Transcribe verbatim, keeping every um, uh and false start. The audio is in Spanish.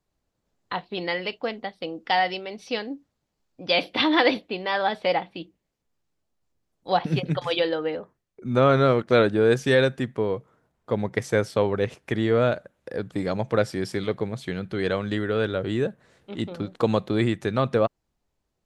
A final de cuentas, en cada dimensión ya estaba destinado a ser así, o así es como yo lo veo. No, no, claro, yo decía era tipo como que se sobreescriba, eh, digamos por así decirlo, como si uno tuviera un libro de la vida y tú, Ujú. como tú dijiste, no, te vas